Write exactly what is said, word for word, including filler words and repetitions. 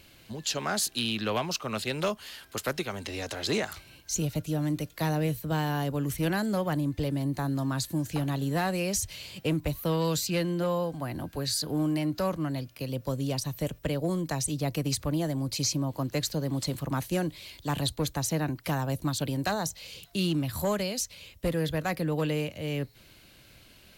mucho más y lo vamos conociendo pues prácticamente día tras día. Sí, efectivamente, cada vez va evolucionando, van implementando más funcionalidades. Empezó siendo, bueno, pues un entorno en el que le podías hacer preguntas y ya que disponía de muchísimo contexto, de mucha información, las respuestas eran cada vez más orientadas y mejores, pero es verdad que luego le... Eh,